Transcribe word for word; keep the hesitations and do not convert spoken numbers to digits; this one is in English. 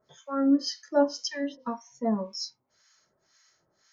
Forms clusters of cells.